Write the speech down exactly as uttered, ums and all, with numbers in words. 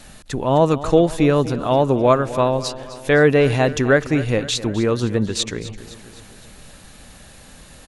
To all the coal fields and all the waterfalls, Faraday had directly hitched the wheels of industry.